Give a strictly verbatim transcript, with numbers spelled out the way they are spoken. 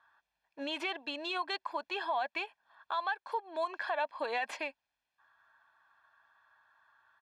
নিজের বিনিয়োগে ক্ষতি হওয়াতে আমার খুব মন খারাপ হয়ে আছে।